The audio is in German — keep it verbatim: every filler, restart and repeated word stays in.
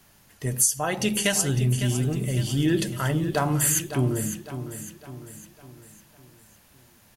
Der zweite Kessel hingegen erhielt einen Dampfdom.